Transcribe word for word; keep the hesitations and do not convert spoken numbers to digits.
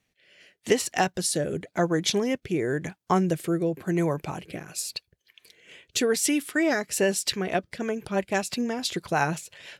This episode originally appeared on the Frugalpreneur podcast. To receive free access to my upcoming podcasting masterclass,